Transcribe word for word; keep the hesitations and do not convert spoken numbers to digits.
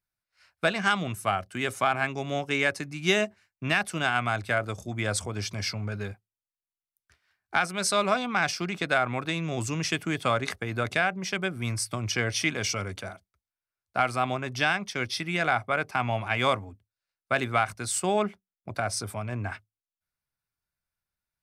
ولی همون فرد توی فرهنگ و موقعیت دیگه نتونه عملکرد خوبی از خودش نشون بده. از مثالهای مشهوری که در مورد این موضوع میشه توی تاریخ پیدا کرد میشه به وینستون چرچیل اشاره کرد. در زمان جنگ چرچیل یه رهبر تمام عیار بود، ولی وقت صلح متاسفانه نه.